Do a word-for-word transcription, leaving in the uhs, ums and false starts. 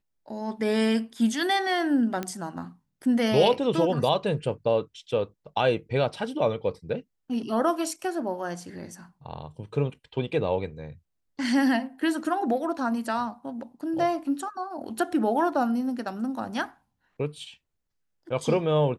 어, 내 기준에는 많진 않아. 근데 너한테도 또 적으면 나한테는 진짜 나 진짜 아예 배가 차지도 않을 것 같은데? 여러 개 시켜서 먹어야지, 그래서. 아, 그럼 그럼 돈이 꽤 나오겠네. 그래서 그런 거 먹으러 다니자. 어, 뭐- 어, 근데 괜찮아. 어차피 먹으러 다니는 게 남는 거 아니야? 그렇지. 야, 그치? 그러면